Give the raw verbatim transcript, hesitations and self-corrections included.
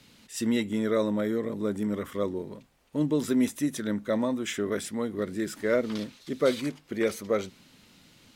семье генерала-майора Владимира Фролова. Он был заместителем командующего восьмой гвардейской армии и погиб при освобождении